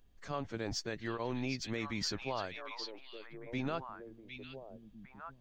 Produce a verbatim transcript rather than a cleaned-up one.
confidence that your own needs may be supplied. Be not